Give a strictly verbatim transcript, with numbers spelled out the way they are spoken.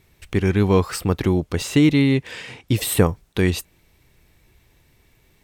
В перерывах смотрю по серии, и все. То есть